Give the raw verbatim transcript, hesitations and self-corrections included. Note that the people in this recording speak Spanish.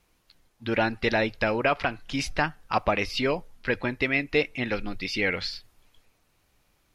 Durante la dictadura franquista apareció frecuentemente en los noticieros.